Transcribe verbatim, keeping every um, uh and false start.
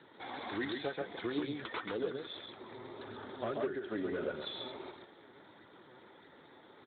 Three seconds, three minutes, under three minutes.